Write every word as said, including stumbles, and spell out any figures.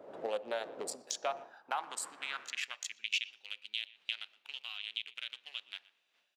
Dopoledne do zítřka nám do studia přišla přiblížit kolegyně Jana Kuklová. Jani, dobré dopoledne.